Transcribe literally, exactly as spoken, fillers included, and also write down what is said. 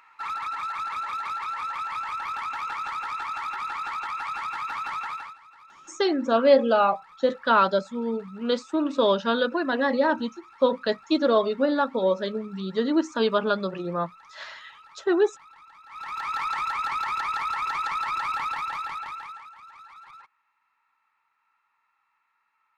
Senza averla cercata su nessun social, poi magari apri TikTok e ti trovi quella cosa in un video di cui stavi parlando prima. Cioè ques